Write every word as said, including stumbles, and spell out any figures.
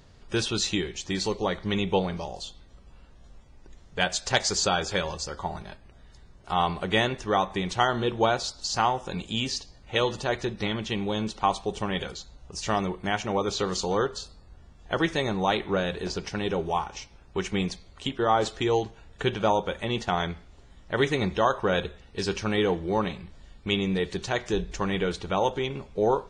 This was huge. These look like mini bowling balls. That's Texas-sized hail, as they're calling it. Um, again, throughout the entire Midwest, South, and East, hail detected, damaging winds, possible tornadoes. Let's turn on the National Weather Service alerts. Everything in light red is a tornado watch, which means keep your eyes peeled, could develop at any time. Everything in dark red is a tornado warning, meaning they've detected tornadoes developing or